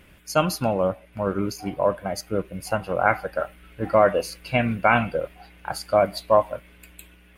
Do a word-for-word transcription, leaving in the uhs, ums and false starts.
Some smaller, more loosely organized groups in Central Africa regard this Kimbangu as God's prophet.